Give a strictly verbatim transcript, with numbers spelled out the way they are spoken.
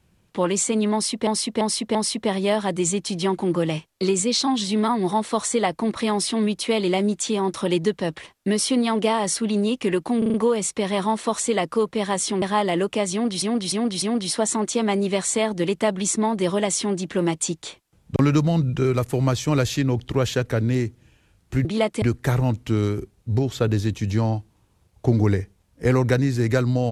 pour l'enseignement supérieur, supérieur, supérieur à des étudiants congolais. Les échanges humains ont renforcé la compréhension mutuelle et l'amitié entre les deux peuples. Monsieur Nyanga a souligné que le Congo espérait renforcer la coopération générale à l'occasion du, du, du, du soixantième anniversaire de l'établissement des relations diplomatiques. Dans le domaine de la formation, la Chine octroie chaque année plus de quarante bourses à des étudiants congolais. Elle organise également